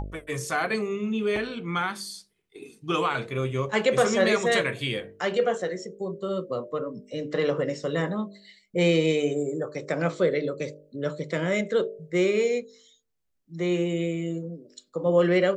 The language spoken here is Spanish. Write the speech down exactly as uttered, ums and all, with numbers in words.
pensar en un nivel más global, creo yo. Hay que, pasar ese, mucha energía. Hay que pasar ese punto por, por, entre los venezolanos, eh, los que están afuera y los que, los que están adentro, de, de cómo volver a